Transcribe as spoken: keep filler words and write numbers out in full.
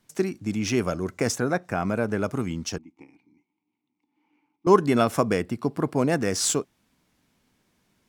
dirigeva l'orchestra da camera della provincia di Terni. L'ordine alfabetico propone adesso